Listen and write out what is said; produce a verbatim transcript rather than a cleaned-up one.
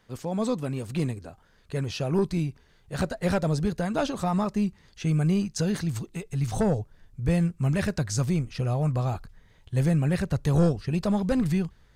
הרפורמה הזאת ואני אפגין נגדה. כן, ושאלו אותי, איך אתה, איך אתה מסביר את העמדה שלך? אמרתי שאם אני צריך לבחור בין ממלכת הכזבים של אהרון ברק לבין ממלכת הטרור של איתמר בן גביר,